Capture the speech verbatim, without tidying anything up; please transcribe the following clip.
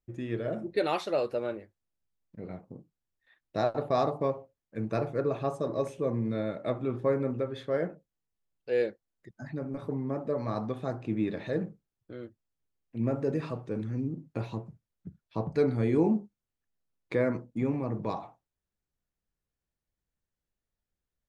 كتير ها. ممكن عشرة او تمانية. يا لهوي. انت عارف عارفة انت عارف ايه اللي حصل اصلا آه، قبل الفاينل ده بشوية؟ ايه. احنا بناخد مادة مع الدفعة الكبيرة، حلو. مم. المادة دي حاطينها حط... حاطينها يوم كام؟ يوم أربعة.